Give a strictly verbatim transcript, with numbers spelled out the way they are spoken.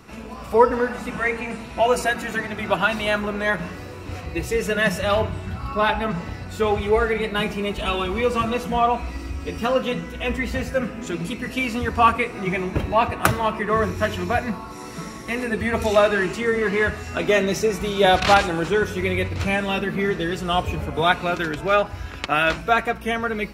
Forward emergency braking, all the sensors are going to be behind the emblem there. This is an S L Platinum, so you are going to get nineteen inch alloy wheels on this model. Intelligent entry system, so keep your keys in your pocket and you can lock and unlock your door with the touch of a button. Into the beautiful leather interior here. Again, this is the uh, Platinum Reserve, so you're going to get the tan leather here. There is an option for black leather as well. Uh, backup camera to make